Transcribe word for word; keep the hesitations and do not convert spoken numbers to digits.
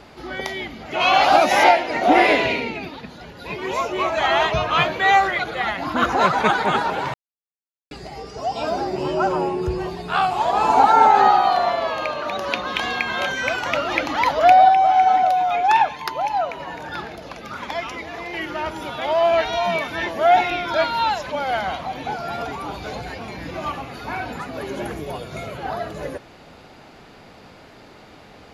Queen! God save the Queen! Did you see that? I married that!